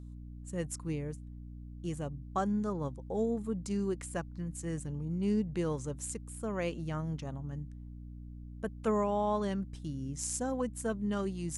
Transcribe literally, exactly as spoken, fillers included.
said Squeers, "is a bundle of overdue acceptances and renewed bills of six or eight young gentlemen. But they're all M Ps, so it's of no use